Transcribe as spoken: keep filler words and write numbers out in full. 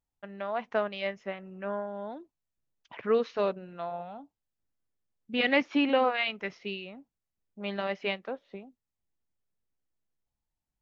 No, estadounidense, no. Ruso, no. Vio en el siglo veinte, sí. Mil novecientos, sí.